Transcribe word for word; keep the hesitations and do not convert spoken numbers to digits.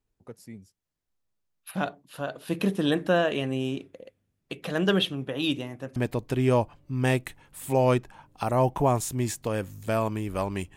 وكات سينز. ف... ففكرة اللي انت يعني الكلام ده مش من بعيد يعني انت. To trio Mac, Floyd a Roquan Smith, to je veľmi, veľmi